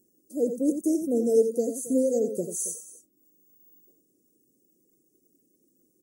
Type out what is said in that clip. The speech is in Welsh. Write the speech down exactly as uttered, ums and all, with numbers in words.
rhoi bwydydd mewn oergell neu'r rewgell.